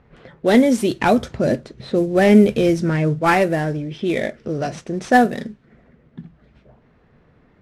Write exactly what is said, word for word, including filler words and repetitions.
When is the output? So when is my y value here less than seven?